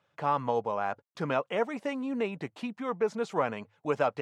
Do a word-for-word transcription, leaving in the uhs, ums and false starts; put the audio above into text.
dot com mobile app to mail everything you need to keep your business running with up to